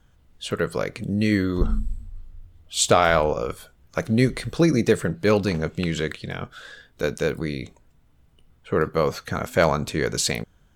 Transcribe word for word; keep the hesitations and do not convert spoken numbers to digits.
sort of like new style of like new, completely different building of music, you know, that, that we sort of both kind of fell into at the same